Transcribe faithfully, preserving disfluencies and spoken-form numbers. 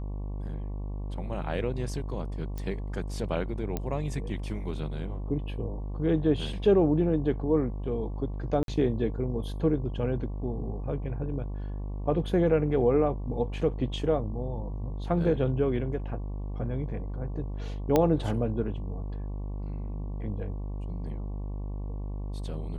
네. 정말 아이러니했을 것 같아요. 대, 그러니까 진짜 말 그대로 호랑이 새끼를 키운 거잖아요. 그렇죠. 그게 이제 네. 실제로 우리는 이제 그걸 저 그 그 당시에 이제 그런 뭐 스토리도 전해 듣고 하긴 하지만 바둑 세계라는 게 월락 뭐 엎치락 뒤치락 뭐 상대 네. 전적 이런 게 다 반영이 되니까 하여튼 영화는 잘 만들어진 것 같아요. 음, 굉장히 좋네요. 진짜 오늘